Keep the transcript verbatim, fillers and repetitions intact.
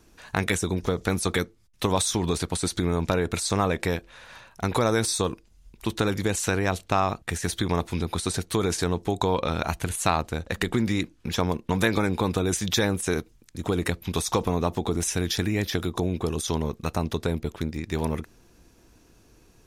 Anche se comunque penso che trovo assurdo, se posso esprimere un parere personale, che ancora adesso tutte le diverse realtà che si esprimono appunto in questo settore siano poco eh, attrezzate e che quindi, diciamo, non vengono incontro alle esigenze di quelli che appunto scoprono da poco di essere celiaci o che comunque lo sono da tanto tempo e quindi devono